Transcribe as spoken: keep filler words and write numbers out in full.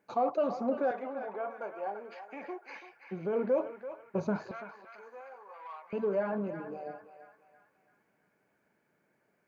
خالطة ممكن اجيبه مجمد يعني. البرجر بسخنه كده واعمله يعني ال-